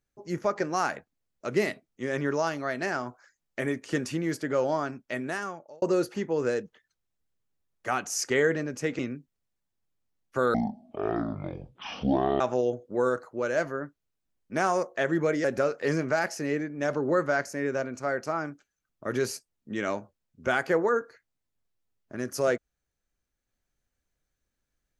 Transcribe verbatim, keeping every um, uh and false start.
you fucking lied again, and you're lying right now, and it continues to go on. And now all those people that got scared into taking for travel, work, whatever, now everybody that does, isn't vaccinated, never were vaccinated that entire time, are just, you know, back at work. And it's like,